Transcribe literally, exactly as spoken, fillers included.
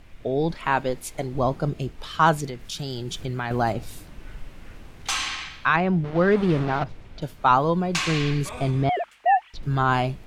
old habits and welcome a positive change in my life. I am worthy enough to follow my dreams and manifest my